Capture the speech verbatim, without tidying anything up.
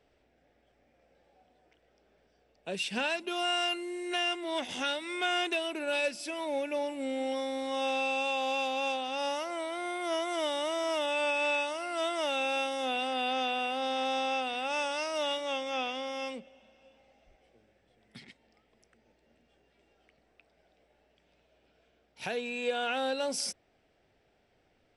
أشهد أن محمد رسول الله. حي على الصلاة.